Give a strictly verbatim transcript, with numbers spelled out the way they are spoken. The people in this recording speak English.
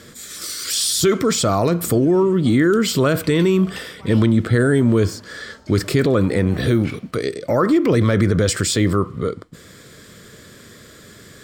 super solid, four years left in him. And when you pair him with with Kittle and, and who arguably may be the best receiver